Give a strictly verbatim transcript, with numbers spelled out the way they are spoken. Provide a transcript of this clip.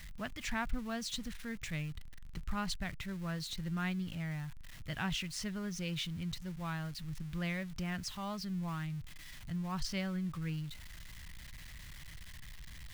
What the trapper was to the fur trade, the prospector was to the mining era that ushered civilization into the wilds with a blare of dance halls and wine and wassail and greed.